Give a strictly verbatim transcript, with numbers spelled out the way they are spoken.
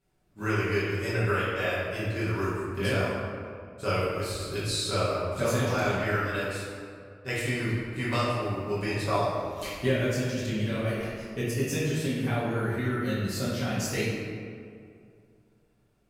really good to integrate that into the roof Yeah. itself. So it's it's uh, That's something we'll have interesting. here in the next next few few months. We'll, we'll be installing. Yeah, that's interesting. You know, I, it's it's interesting how we're here in the Sunshine State